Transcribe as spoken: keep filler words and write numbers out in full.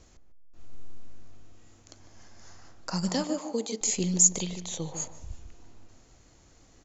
когда выходит фильм стрельцов